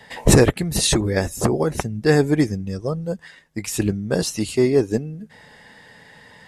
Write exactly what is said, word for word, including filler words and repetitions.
Terkem teswiɛt, tuɣal tendeh abrid-nniḍen deg tlemmast ikayaden